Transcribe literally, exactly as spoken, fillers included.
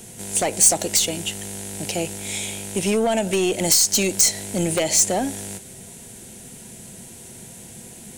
It's like the stock exchange, okay? If you want to be an astute investor,